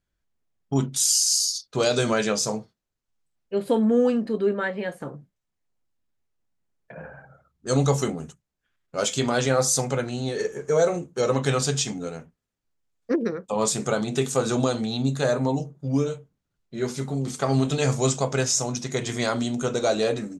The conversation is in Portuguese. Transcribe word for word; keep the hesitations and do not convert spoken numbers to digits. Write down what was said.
Putz, tu é da imaginação? Eu sou muito do imagem e ação. Eu nunca fui muito. Eu acho que imagem e ação pra mim. Eu eu era, um, eu era uma criança tímida, né? Uhum. Então, assim, pra mim ter que fazer uma mímica era uma loucura. E eu fico, ficava muito nervoso com a pressão de ter que adivinhar a mímica da galera. E